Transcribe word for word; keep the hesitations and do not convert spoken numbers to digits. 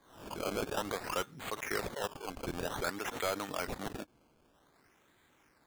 An der Fremdenverkehrsort und in der Landesplanung als